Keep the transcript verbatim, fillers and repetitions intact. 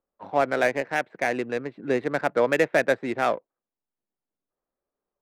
คอนอะไรคล้ายๆ Skyrim เลยไม่เลยใช่ไหมครับแต่ว่าไม่ได้แฟนตาซีเท่า